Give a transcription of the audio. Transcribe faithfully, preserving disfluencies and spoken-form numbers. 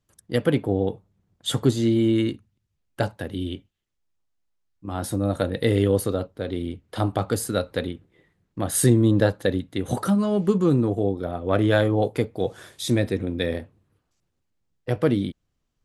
やっぱりこう、食事だったり、まあその中で栄養素だったり、タンパク質だったり、まあ睡眠だったりっていう他の部分の方が割合を結構占めてるんで、やっぱり